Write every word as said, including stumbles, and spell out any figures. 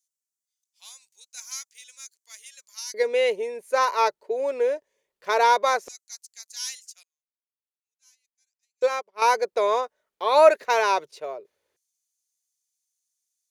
हम भुतहा फिल्मक पहिल भागमे हिंसा आ खून खराबा सँ कचकचायल छलहुँ, मुदा एकर अगिला भाग तँ आओर खराब छल।